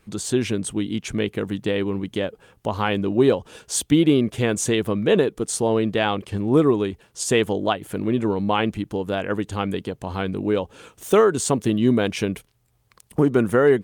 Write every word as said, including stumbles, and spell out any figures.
decisions we each make every day when we get behind the wheel. Speeding can save a minute, but slowing down can literally save a life. And we need to remind people of that every time they get behind the wheel. Third is something you mentioned. We've been very